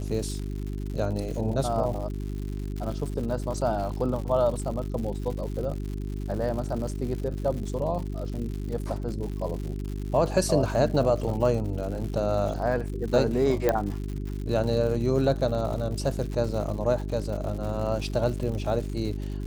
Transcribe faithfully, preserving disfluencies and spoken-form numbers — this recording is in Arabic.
فيش يعني هو الناس اه انا انا شفت الناس مثلا كل مره مثلا مركب مواصلات او كده، الاقي مثلا ناس تيجي تركب بسرعه عشان يفتح فيسبوك على طول. اه تحس او ان عشان حياتنا بقت مثلا اونلاين يعني انت مش عارف كده داي ليه يعني. يعني يقول لك انا انا مسافر كذا، انا رايح كذا، انا اشتغلت مش عارف ايه،